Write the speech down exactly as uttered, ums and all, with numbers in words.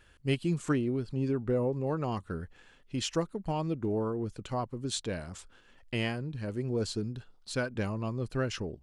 Making free with neither bell nor knocker, he struck upon the door with the top of his staff, and, having listened, sat down on the threshold.